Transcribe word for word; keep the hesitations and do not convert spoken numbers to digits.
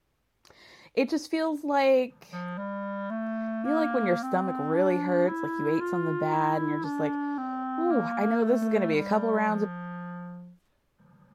It just feels like, you know, like when your stomach really hurts, like you ate something bad and you're just like, ooh, I know this is going to be a couple rounds of